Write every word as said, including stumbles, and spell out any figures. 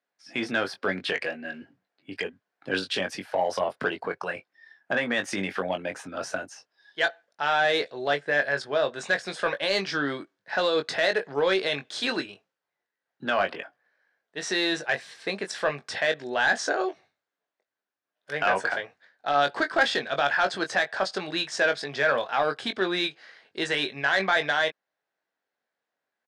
he's no spring chicken, and he could. There's a chance he falls off pretty quickly. I think Mancini for one makes the most sense. Yep, I like that as well. This next one's from Andrew. Hello, Ted, Roy, and Keely. No idea. This is, I think it's from Ted Lasso. I think that's okay. the thing. Uh, quick question about how to attack custom league setups in general. Our keeper league is a nine by nine